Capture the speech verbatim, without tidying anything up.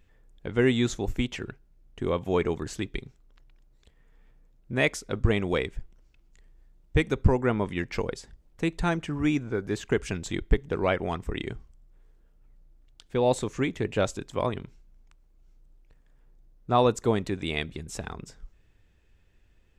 a very useful feature to avoid oversleeping. Next, a brainwave. Pick the program of your choice. Take time to read the description so you pick the right one for you. Feel also free to adjust its volume. Now let's go into the ambient sounds.